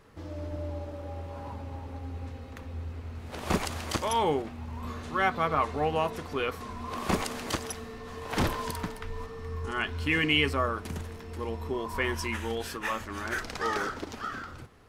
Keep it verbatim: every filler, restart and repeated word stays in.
Oh, crap, I about rolled off the cliff. Alright, Q and E is our little cool fancy rolls to the left and right. Whoa.